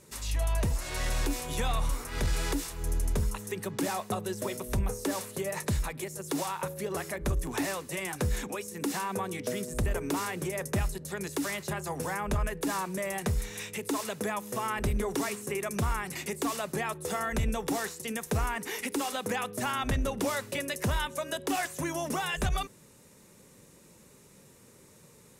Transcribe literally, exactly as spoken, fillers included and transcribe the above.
Yo, I think about others way before myself, yeah. I guess that's why I feel like I go through hell, damn. Wasting time on your dreams instead of mine, yeah. About to turn this franchise around on a dime, man. It's all about finding your right state of mind. It's all about turning the worst into fine. It's all about time and the work and the climb. From the thirst we will rise, I'm a